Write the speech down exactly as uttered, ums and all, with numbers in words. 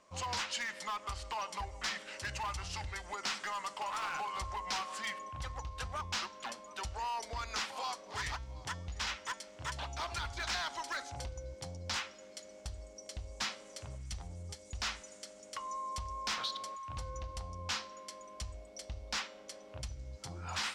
Told Chief not to start no beef. He tried to shoot me with his gun, I caught the bullet with my teeth. The, the, the, the wrong one to fuck with. I'm not your average. Crystal.